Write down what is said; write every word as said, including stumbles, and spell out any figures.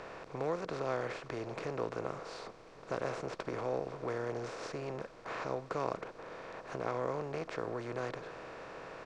more the desire should be enkindled in us, that essence to be whole, wherein is seen how God and our own nature were united.